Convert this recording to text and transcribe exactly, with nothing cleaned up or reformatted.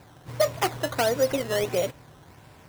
The cars look is really good.